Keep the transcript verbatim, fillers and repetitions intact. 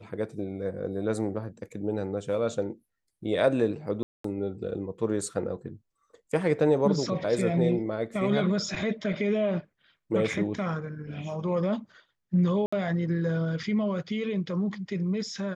الحاجات اللي اللي لازم الواحد يتأكد منها إنها شغالة عشان يقلل حدوث إن الموتور يسخن أو كده. في حاجة تانية برضو كنت بالظبط. عايز أتنقل يعني معاك أقول لك فيها. بس حتة كده، لك ماشي، قول. حتة عن الموضوع ده، إن هو يعني ال- في مواتير أنت ممكن تلمسها